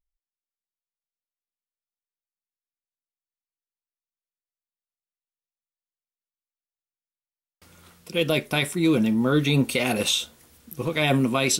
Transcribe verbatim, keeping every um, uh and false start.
Today I'd like to tie for you an emerging caddis. The hook I have in the vise